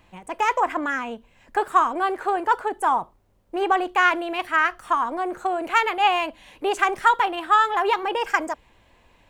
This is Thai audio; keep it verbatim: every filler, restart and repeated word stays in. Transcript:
จะแก้ตัวทำไมคือขอเงินคืนก็คือจบมีบริการมีไหมคะขอเงินคืนแค่นั้นเองดิฉันเข้าไปในห้องแล้วยังไม่ได้ทันจะ